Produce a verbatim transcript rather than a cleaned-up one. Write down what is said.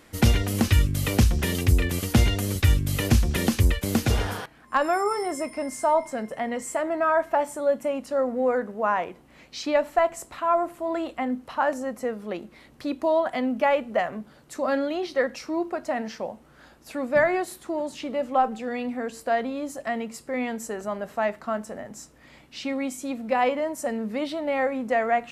Amarun is a consultant and a seminar facilitator worldwide. She affects powerfully and positively people and guides them to unleash their true potential through various tools she developed during her studies and experiences on the five continents. She received guidance and visionary direction